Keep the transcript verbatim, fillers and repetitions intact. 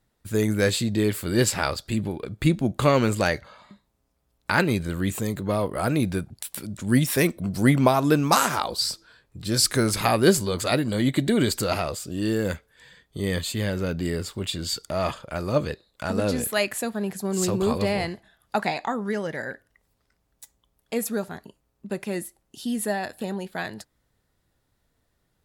things that she did for this house. People, people comments like, I need to rethink about, I need to rethink remodeling my house just because how this looks. I didn't know you could do this to a house. Yeah. Yeah. She has ideas, which is, uh, I love it. I love it. Which is like so funny because when we so moved colorful. in, okay, our realtor, it's real funny because he's a family friend.